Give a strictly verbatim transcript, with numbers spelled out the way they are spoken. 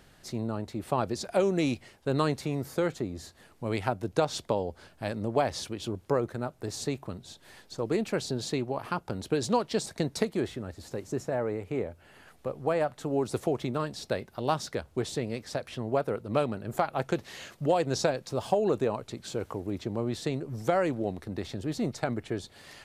nineteen ninety-five. It's only the nineteen thirties where we had the Dust Bowl in the West, which sort of broken up this sequence. So it'll be interesting to see what happens. But it's not just the contiguous United States, this area here, but way up towards the forty-ninth state, Alaska, we're seeing exceptional weather at the moment. In fact, I could widen this out to the whole of the Arctic Circle region, where we've seen very warm conditions. We've seen temperatures